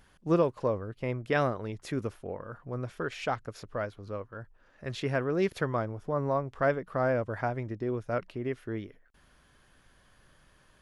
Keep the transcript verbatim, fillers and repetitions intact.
Little Clover came gallantly to the fore when the first shock of surprise was over, and she had relieved her mind with one long private cry over having to do without Katy for a year.